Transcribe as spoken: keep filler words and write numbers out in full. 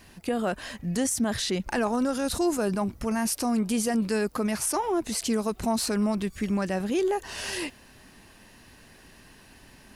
cœur de ce marché. Alors on retrouve donc pour l'instant une dizaine de commerçants, hein, puisqu'il reprend seulement depuis le mois d'avril.